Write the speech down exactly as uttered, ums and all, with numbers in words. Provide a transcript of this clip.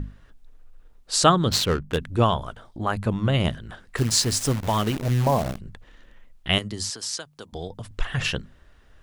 Some assert that God, like a man, consists of body and mind, and is susceptible of passion.